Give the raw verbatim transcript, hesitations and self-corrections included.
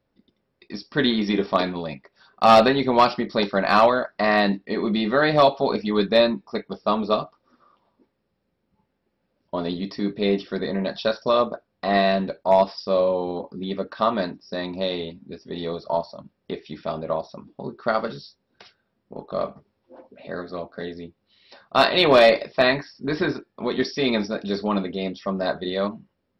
is pretty easy to find the link. Uh, then you can watch me play for an hour, and it would be very helpful if you would then click the thumbs up on the YouTube page for the Internet Chess Club, and also leave a comment saying, hey, this video is awesome, if you found it awesome. Holy crap, I just woke up. My hair was all crazy. Uh, anyway, thanks. This is, what you're seeing is just one of the games from that video.